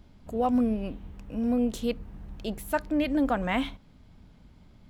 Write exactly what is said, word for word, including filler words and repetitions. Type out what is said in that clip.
กูว่ามึงมึงคิดอีกสักนิดนึงก่อนไหม